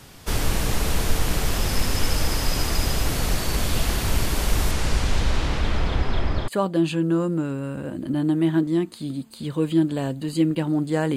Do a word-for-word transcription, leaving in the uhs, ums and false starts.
L'histoire d'un jeune homme, euh, d'un Amérindien qui, qui revient de la Deuxième Guerre mondiale